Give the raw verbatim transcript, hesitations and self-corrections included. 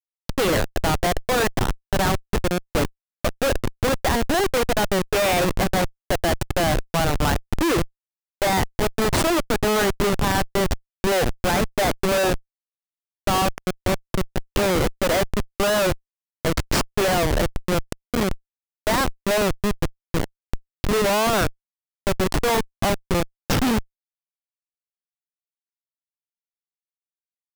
clear about that or not, but I'll do it. What I will do what I've been doing, and I said that's the one I'd like to do, that when you're solopreneur, you have this role, right, that you're solving issues, but as you grow, as you scale, as you improve, that role you you are, the result of your team.